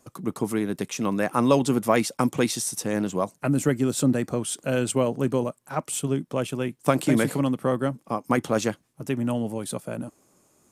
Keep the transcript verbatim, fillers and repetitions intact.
recovery and addiction on there, and loads of advice and places to turn as well. And there's regular Sunday posts as well. Lee Butler, absolute pleasure, Lee. Thank you, Thanks Mick. for coming on the programme. Uh, my pleasure. I'll do my normal voice off air now.